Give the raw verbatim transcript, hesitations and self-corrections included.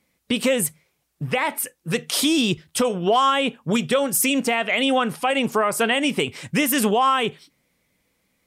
because that's the key to why we don't seem to have anyone fighting for us on anything. This is why